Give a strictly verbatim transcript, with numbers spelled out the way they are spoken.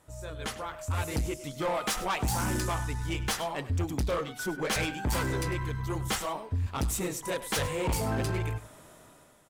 I done hit the yard twice. I ain't about to get caught and do thirty-two or eighty. Cause a nigga through song, I'm ten steps ahead. A nigga